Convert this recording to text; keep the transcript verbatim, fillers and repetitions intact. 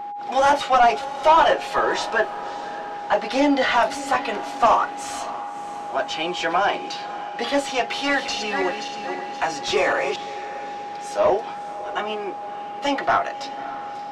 Well, that's what I thought at first, but I began to have second thoughts. What changed your mind? Because he appeared to you as Jerry. So? I mean, think about it.